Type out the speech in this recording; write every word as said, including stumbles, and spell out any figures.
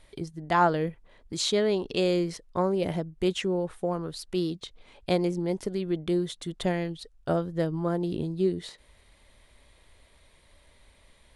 is the dollar. The shilling is only a habitual form of speech and is mentally reduced to terms of the money in use.